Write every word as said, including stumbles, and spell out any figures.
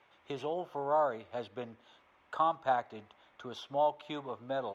His old Ferrari has been compacted to a small cube of metal